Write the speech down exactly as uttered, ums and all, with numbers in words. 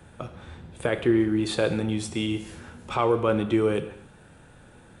factory reset and then use the power button to do it.